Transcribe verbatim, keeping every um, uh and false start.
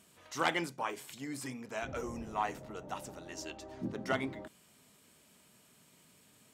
Dragons, by fusing their own lifeblood, that of a lizard, the dragon can